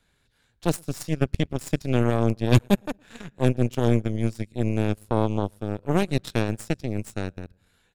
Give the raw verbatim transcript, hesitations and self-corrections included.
just to see the people sitting around you and enjoying the music in the form of a reggae chair and sitting inside that.